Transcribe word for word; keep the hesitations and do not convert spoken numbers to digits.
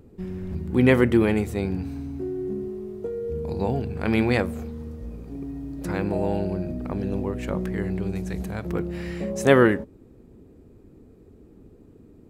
We never do anything alone. I mean, we have time alone when I'm in the workshop here and doing things like that, but it's never